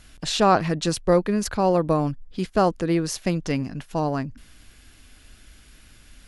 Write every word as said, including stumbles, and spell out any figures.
A shot had just broken his collarbone. He felt that he was fainting and falling.